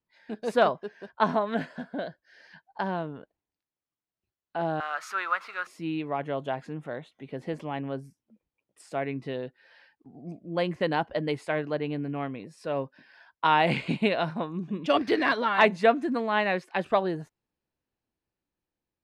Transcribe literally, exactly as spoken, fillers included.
So, um, um, uh, so we went to go see Roger L. Jackson first because his line was starting to lengthen up, and they started letting in the normies. So I um, jumped in that line. I jumped in the line. I was I was probably the